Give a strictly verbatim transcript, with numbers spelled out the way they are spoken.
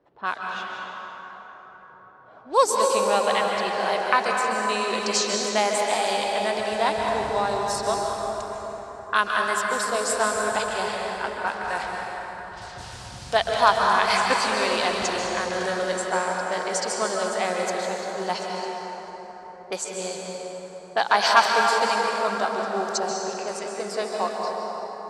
patch. Was looking rather empty, but I've added some new additions. There's a, an enemy there called Wild Swamp, um, and there's also some Rebecca at the back there. But apart from that, it's looking really empty and a little bit sad, but it's just one of those areas which I've left this year. But I have been filling the pond up with water because it's been so hot.